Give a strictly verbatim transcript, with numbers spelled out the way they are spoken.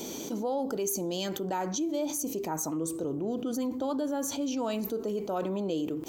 Observou o crescimento da diversificação dos produtos em todas as regiões do território mineiro,